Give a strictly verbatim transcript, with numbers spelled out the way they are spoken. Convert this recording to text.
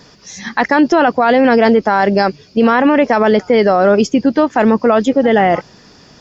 accanto alla quale una grande targa di marmo recava lettere d'oro: Istituto Farmacologico della R